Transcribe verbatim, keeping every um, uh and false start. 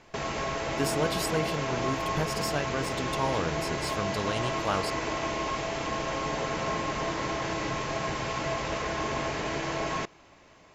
This legislation removed pesticide residue tolerances from Delaney Claus.